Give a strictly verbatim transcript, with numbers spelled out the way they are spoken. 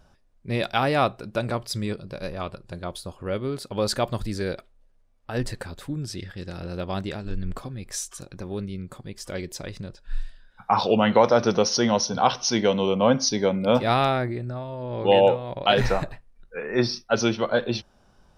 Nee, ah ja, dann gab es mehr, ja, dann gab es noch Rebels, aber es gab noch diese alte Cartoon-Serie da, da waren die alle in einem Comics, da wurden die in Comic-Style gezeichnet. Ach, oh mein Gott, Alter, das Ding aus den achtzigern oder neunzigern, ne? Ja, genau, wow, genau. Alter, ich, also ich, ich